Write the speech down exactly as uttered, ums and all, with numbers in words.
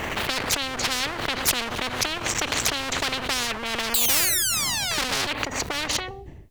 fifteen ten, fifteen fifty, sixteen twenty-five nanometer, chromatic dispersion,